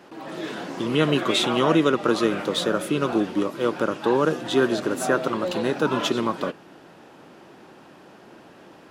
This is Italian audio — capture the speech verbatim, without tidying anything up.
Il mio amico signori ve lo presento, Serafino Gubbio, è operatore, gira disgraziato una macchinetta ad un cinematografo.